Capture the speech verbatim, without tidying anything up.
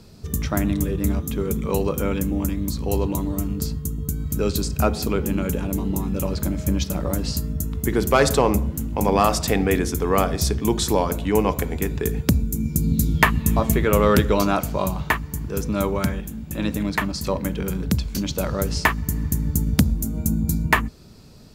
Training leading up to it, all the early mornings, all the long runs. There was just absolutely no doubt in my mind that I was going to finish that race. Because based on, on the last ten metres of the race, it looks like you're not going to get there. I figured I'd already gone that far. There's no way anything was going to stop me to, to finish that race.